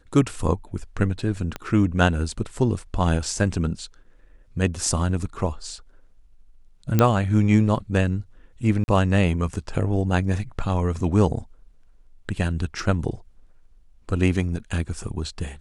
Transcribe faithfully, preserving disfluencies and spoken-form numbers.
Good folk with primitive and crude manners, but full of pious sentiments, made the sign of the cross. And I, who knew not then, even by name, of the terrible magnetic power of the will, began to tremble, believing that Agatha was dead.